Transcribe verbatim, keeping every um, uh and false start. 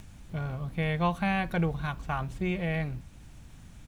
เออโอเคก็แค่กระดูกหักสามซี่เอง